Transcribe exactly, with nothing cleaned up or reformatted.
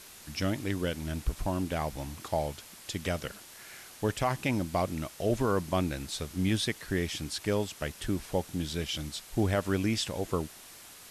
a jointly written and performed album called Together. We're talking about an overabundance of music creation skills by two folk musicians who have released over